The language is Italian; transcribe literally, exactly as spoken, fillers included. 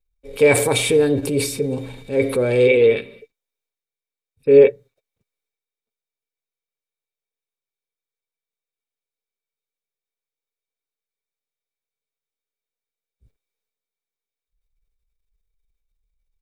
che è affascinantissimo. Ecco, e sì,